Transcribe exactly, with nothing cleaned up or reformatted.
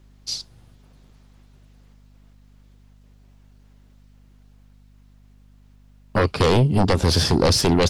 Ok, entonces es, Sil- es Sylvester